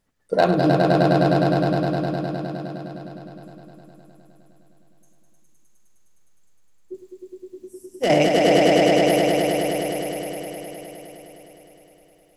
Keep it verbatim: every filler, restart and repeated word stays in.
Pra mim. É.